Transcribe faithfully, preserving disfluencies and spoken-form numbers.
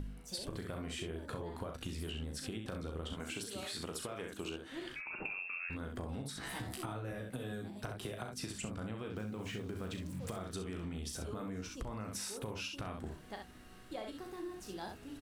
Spotykamy się koło Kładki Zwierzynieckiej. Tam zapraszamy wszystkich z Wrocławia, którzy pomóc, ale y, takie akcje sprzątaniowe będą się odbywać w bardzo wielu miejscach. Mamy już ponad sto sztabów.